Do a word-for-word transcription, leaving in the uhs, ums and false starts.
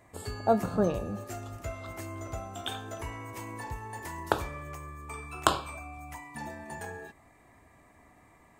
of cream.